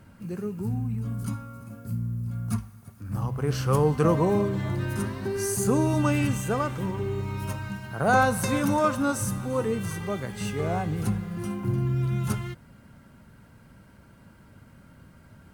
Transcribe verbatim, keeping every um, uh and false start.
другую. Но пришел другой с суммой золотой. Разве можно спорить с богачами?